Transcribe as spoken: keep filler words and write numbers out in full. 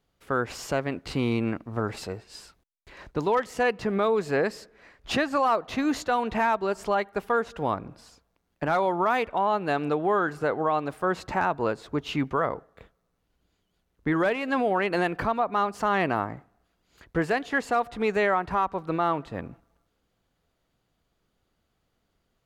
for seventeen verses. The Lord said to Moses, "Chisel out two stone tablets like the first ones, and I will write on them the words that were on the first tablets which you broke. Be ready in the morning and then come up Mount Sinai. Present yourself to me there on top of the mountain."